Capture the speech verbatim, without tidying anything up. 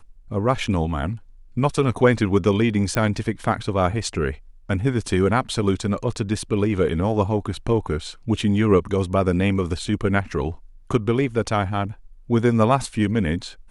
a rational man, not unacquainted with the leading scientific facts of our history, and hitherto an absolute and utter disbeliever in all the hocus-pocus, which in Europe goes by the name of the supernatural, could believe that I had, within the last few minutes,